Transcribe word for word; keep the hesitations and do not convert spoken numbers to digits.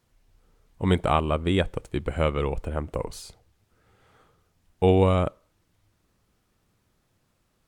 Om inte alla vet att vi behöver återhämta oss. Och